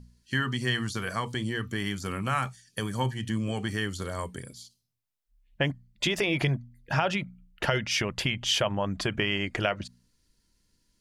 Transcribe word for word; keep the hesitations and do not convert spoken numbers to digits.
Here are behaviors that are helping, here are behaviors that are not, and we hope you do more behaviors that are helping us. And do you think you can, how do you coach or teach someone to be collaborative?